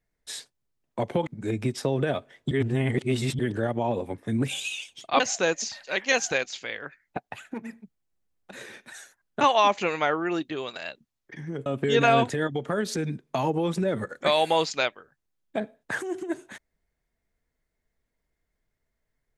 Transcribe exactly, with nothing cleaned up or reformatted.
Our Pokemon get sold out. You're there, you're just gonna grab all of them and leave. I guess that's I guess that's fair. How often am I really doing that? If you're you not know? a terrible person, almost never. Almost never.